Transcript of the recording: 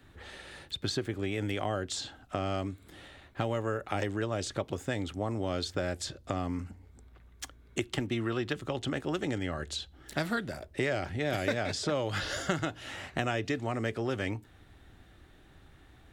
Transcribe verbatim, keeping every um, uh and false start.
specifically in the arts. Um, however, I realized a couple of things. One was that um, it can be really difficult to make a living in the arts. I've heard that. Yeah, yeah, yeah. So, and I did want to make a living.